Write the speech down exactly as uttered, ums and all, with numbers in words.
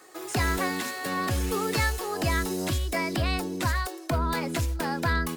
小姑娘姑娘，你的脸庞我怎么忘？